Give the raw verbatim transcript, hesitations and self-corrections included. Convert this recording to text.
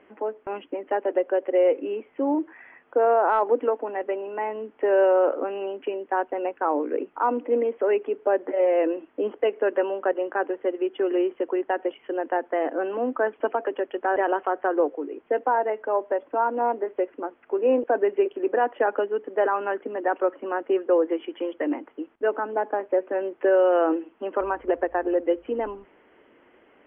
Am fost înștiințată de către I S U că a avut loc un eveniment în incinta T M K-ului. Am trimis o echipă de inspectori de muncă din cadrul Serviciului Securitate și Sănătate în Muncă să facă cercetarea la fața locului. Se pare că o persoană de sex masculin s-a dezechilibrat și a căzut de la o înălțime de aproximativ douăzeci și cinci de metri. Deocamdată astea sunt uh, informațiile pe care le deținem.